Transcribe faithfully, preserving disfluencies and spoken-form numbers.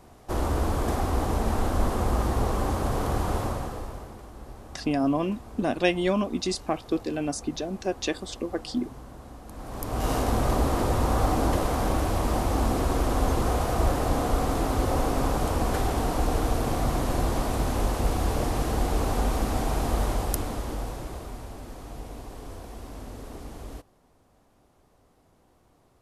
Trianon la regiono iĝis parto de la naskiĝanta Ĉeĥoslovakio.